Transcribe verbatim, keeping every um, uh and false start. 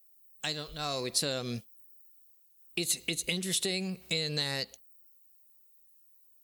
I don't know. It's um, it's it's interesting in that